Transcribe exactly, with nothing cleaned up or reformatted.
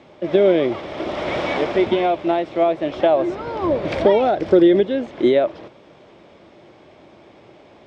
Doing? You're picking up nice rocks and shells. For what? For the images? Yep.